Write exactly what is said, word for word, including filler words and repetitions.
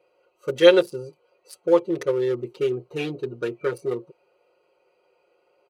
For Genesis, the sporting career became tainted by personal problems.